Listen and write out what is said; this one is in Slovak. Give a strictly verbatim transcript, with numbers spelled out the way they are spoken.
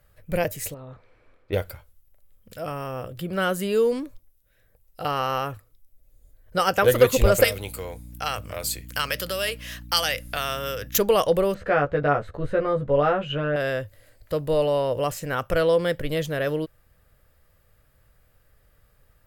Bratislava. Jaká? Uh, gymnázium a... No a tam sa trochu podastej... A, asi. A metodovej. Ale uh, čo bola obrovská teda skúsenosť bola, že to bolo vlastne na prelome pri Nežnej revolúcii.